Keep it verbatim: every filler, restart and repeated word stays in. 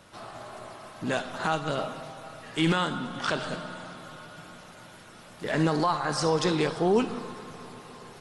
لا، هذا إيمان مخلخل، لأن الله عز وجل يقول